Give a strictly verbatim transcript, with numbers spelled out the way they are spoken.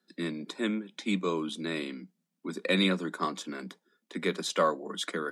in Tim Tebow's name with any other consonant to get a Star Wars character.